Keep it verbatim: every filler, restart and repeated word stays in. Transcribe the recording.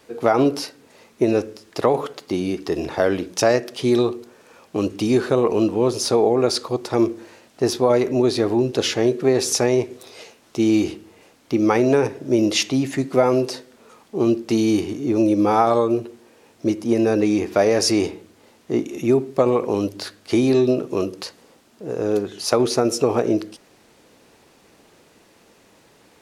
Gewand in der Tracht, die den Heiligen Zeitkiel und Tücherl und was sie so alles gehabt haben, das war, muss ja wunderschön gewesen sein. Die, die Männer mit dem Stiefelgewand und die jungen Malen mit ihren weißen Jupperl und Kielen und äh, so sind sie nachher in